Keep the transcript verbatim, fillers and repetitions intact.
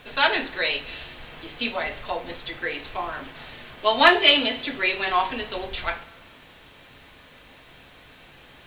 The sun is gray. You see why it's called Mister Gray's farm. Well, one day Mister Gray went off in his old truck